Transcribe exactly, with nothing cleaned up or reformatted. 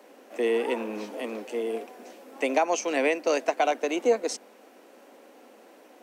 este, en, en que tengamos un evento de estas características que